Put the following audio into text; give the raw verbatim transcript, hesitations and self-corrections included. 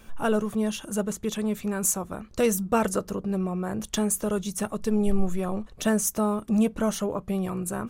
ale również zabezpieczenie finansowe. To jest bardzo trudny moment. Często rodzice o tym nie mówią, często nie proszą o pieniądze.